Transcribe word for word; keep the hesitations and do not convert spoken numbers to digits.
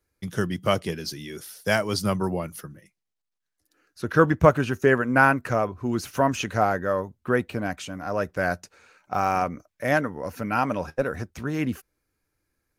Kirby Puckett as a youth. That was number one for me. So Kirby Puckett's your favorite non-Cub who was from Chicago. Great connection. I like that. Um, and a phenomenal hitter. Hit three eighty